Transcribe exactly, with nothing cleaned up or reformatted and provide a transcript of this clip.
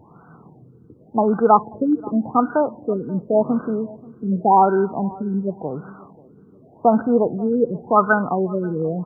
May you give us peace and comfort through uncertainties, anxieties, and times of grief. Thank you that you are sovereign over you.